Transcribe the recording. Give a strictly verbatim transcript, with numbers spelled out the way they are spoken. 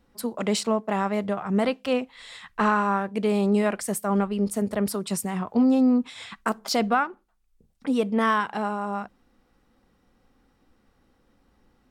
odešlo právě do Ameriky a kdy New York se stal novým centrem současného umění a třeba jedna uh,